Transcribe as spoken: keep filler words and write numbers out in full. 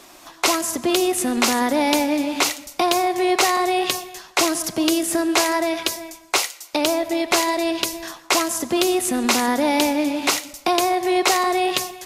wants to be somebody. Everybody wants to be somebody. Everybody wants to be somebody. Everybody